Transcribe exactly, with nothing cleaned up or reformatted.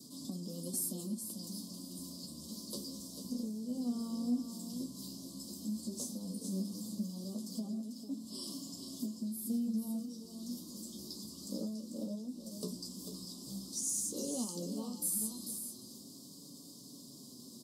under the sink. Here they are. Just like right up front. You can see them right there. So yeah, that's